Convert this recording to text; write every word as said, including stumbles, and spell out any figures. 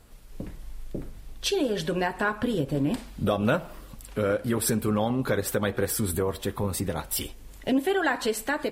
Cine ești dumneata, prietene? Doamnă, eu sunt un om care stă mai presus de orice considerații. În felul acesta te